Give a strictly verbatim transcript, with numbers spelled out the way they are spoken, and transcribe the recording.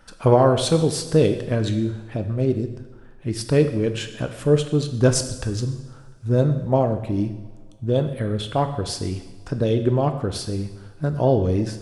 of our civil state as you have made it, a state which at first was despotism, then monarchy, then aristocracy, today democracy, and always